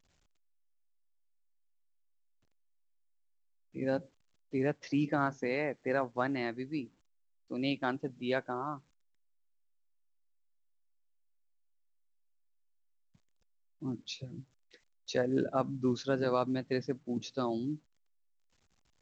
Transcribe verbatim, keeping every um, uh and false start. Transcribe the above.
तेरा तेरा थ्री कहाँ से है? तेरा वन है अभी भी। तूने एक आंसर दिया कहाँ? अच्छा, चल अब दूसरा जवाब मैं तेरे से पूछता हूँ।